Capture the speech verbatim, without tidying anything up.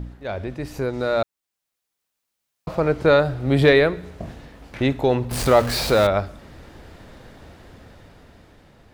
Ja, dit is een uh, van het uh, museum. Hier komt straks uh,